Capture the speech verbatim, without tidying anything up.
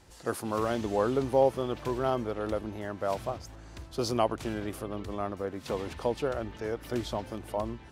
that are from around the world involved in the programme that are living here in Belfast. So it's an opportunity for them to learn about each other's culture and do it through something fun.